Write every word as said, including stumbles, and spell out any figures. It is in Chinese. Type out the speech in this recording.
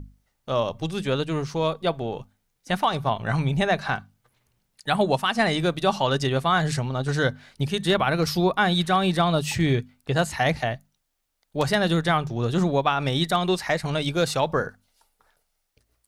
呃不自觉的就是说要不先放一放，然后明天再看。然后我发现了一个比较好的解决方案是什么呢？就是你可以直接把这个书按一张一张的去给它裁开。我现在就是这样读的，就是我把每一章都裁成了一个小本儿，